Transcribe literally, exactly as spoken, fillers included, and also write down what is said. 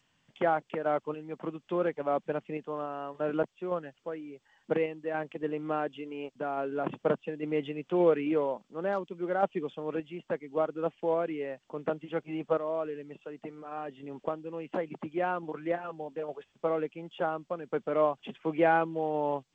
chiacchiera con il mio produttore che aveva appena finito una, una relazione, poi prende anche delle immagini dalla separazione dei miei genitori. Io non è autobiografico, sono un regista che guarda da fuori e con tanti giochi di parole, le mie solite immagini, quando noi sai litighiamo, urliamo, abbiamo queste parole che inciampano e poi però ci sfoghiamo